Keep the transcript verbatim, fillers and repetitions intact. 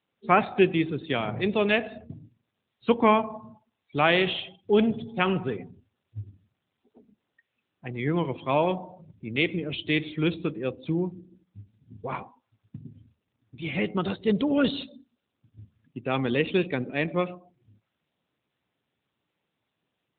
fasste dieses Jahr Internet, Zucker, Fleisch und Fernsehen. Eine jüngere Frau, die neben ihr steht, flüstert ihr zu: Wow, wie hält man das denn durch? Die Dame lächelt, ganz einfach.